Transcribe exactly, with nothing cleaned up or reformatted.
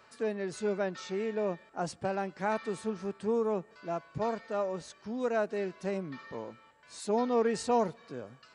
E nel suo Vangelo ha spalancato sul futuro la porta oscura del tempo. Sono risorto